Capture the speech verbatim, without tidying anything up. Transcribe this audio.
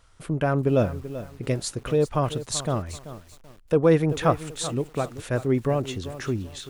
from down below, against the clear part of the sky. Their waving tufts looked like the feathery branches of trees.